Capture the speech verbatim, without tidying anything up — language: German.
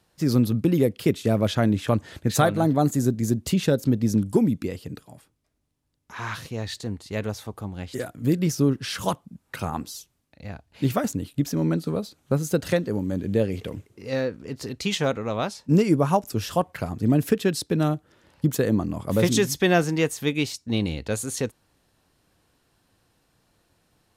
So ein, so ein billiger Kitsch, ja, wahrscheinlich schon. Eine schon. Zeit lang waren es diese, diese T-Shirts mit diesen Gummibärchen drauf. Ach ja, stimmt. Ja, du hast vollkommen recht. Ja, wirklich so Schrottkrams. Ja. Ich weiß nicht, gibt es im Moment sowas? Was ist der Trend im Moment in der Richtung? Äh, T-Shirt oder was? Nee, überhaupt so Schrottkrams. Ich meine, Fidget Spinner gibt es ja immer noch. Aber Fidget Spinner sind jetzt wirklich, nee, nee, das ist jetzt